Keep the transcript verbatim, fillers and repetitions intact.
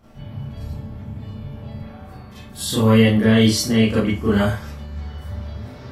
So ayan guys, naikabit ko na.